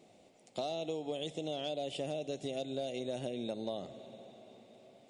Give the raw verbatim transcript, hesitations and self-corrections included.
قالوا بعثنا على شهادة أن لا إله إلا الله